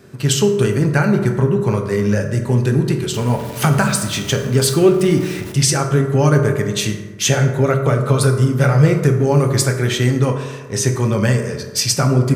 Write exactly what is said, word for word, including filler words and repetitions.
che sotto ai venti anni che producono del, dei contenuti che sono fantastici, cioè li ascolti, ti si apre il cuore perché dici c'è ancora qualcosa di veramente buono che sta crescendo e secondo me si sta moltiplicando